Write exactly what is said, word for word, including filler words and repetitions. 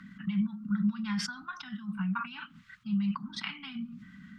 để một được mua nhà sớm á, cho dù phải vay á, thì mình cũng sẽ nên